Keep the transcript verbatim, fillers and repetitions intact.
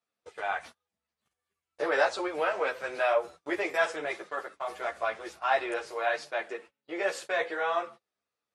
track. Anyway, that's what we went with, and uh, we think that's going to make the perfect punk track bike. At least I do. That's the way I spec'd it. You guys spec your own.